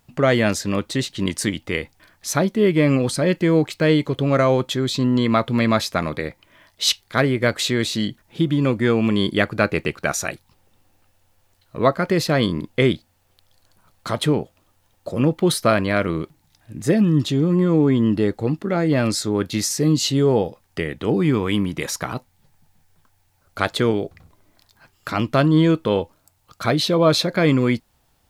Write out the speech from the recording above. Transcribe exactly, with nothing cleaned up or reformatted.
コンプライアンスの知識について最低限押さえておきたい事柄を中心にまとめましたので、しっかり学習し、日々の業務に役立ててください。若手社員 A、課長、このポスターにある全従業員でコンプライアンスを実践しようってどういう意味ですか？課長、簡単に言うと、会社は社会の一